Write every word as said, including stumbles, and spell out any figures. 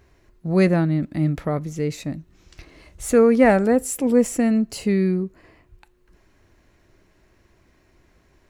with an im- improvisation. So yeah, let's listen to